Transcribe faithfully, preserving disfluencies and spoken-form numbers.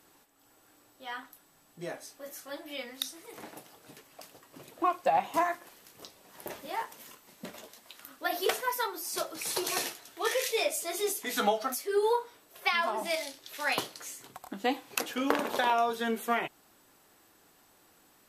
Yeah. Yes. With Slim Jims. What the heck? Yeah. Like, he's got some so super... Look at this. This is He's a two thousand oh. francs. Okay. two thousand francs.